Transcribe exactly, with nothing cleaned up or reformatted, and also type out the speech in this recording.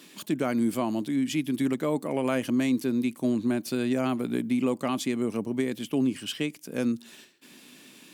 Wat u daar nu van? Want u ziet natuurlijk ook allerlei gemeenten die komt met... Uh, ja, die locatie hebben we geprobeerd, is toch niet geschikt. En